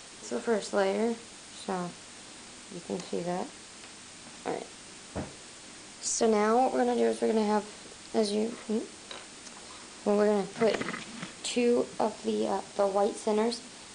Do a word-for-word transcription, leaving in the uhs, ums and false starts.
It's the first layer, so you can see that. Alright. So now what we're going to do is we're going to have, as you, well, we're going to put two of the, uh, the white centers